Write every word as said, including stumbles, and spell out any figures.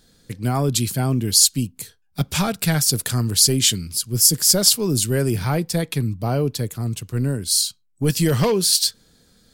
Technology Founders Speak, a podcast of conversations with successful Israeli high-tech and biotech entrepreneurs. With your host,